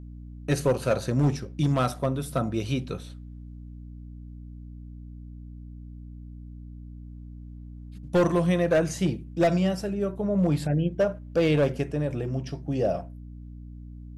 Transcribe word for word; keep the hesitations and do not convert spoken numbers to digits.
esforzarse mucho, y más cuando están viejitos. Por lo general sí, la mía ha salido como muy sanita, pero hay que tenerle mucho cuidado.